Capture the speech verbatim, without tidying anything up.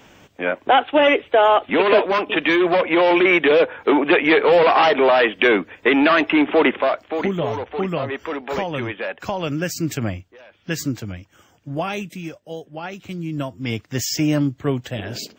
Yeah. That's where it starts. You lot want to do what your leader, who, that you all idolise, do. In nineteen forty-five, forty-four hold on, or forty-five, he put a bullet Colin, to his head. Colin, listen to me. Yes. Listen to me. Why do you? Why can you not make the same protest